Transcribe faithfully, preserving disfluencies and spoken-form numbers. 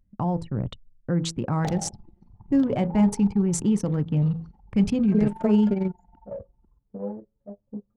Alter it, urged the artist, who, advancing to his easel again, continued the free...